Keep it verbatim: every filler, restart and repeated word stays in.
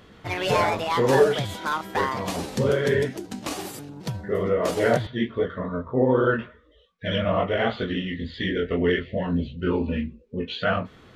In reality, I'm first, with small fry. Click on play, go to Audacity, click on record, and in Audacity you can see that the waveform is building, which sounds